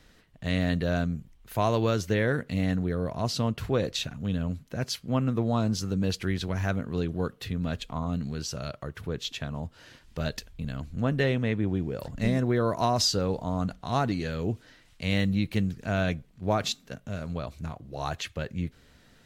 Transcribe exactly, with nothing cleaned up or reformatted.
And um, follow us there. And we are also on Twitch. We know that's one of the ones of the mysteries we haven't really worked too much on was uh, our Twitch channel. But, you know, one day maybe we will. And we are also on audio. And you can uh, watch, uh, well, not watch, but you